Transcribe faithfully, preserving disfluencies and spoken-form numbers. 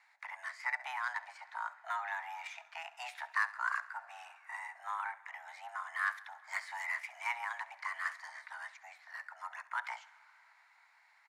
Prema Srbiji, onda bi se to moglo riješiti. Isto tako, ako bi e, MOL preuzimao naftu za svoje rafinerije, onda bi ta nafta za Slovačku isto tako mogla poteći.